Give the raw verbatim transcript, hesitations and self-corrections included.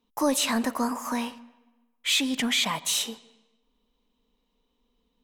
过强的光辉是一种傻气。